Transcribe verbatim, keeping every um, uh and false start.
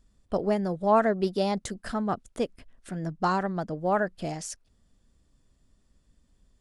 But when the water began to come up thick from the bottom of the water cask,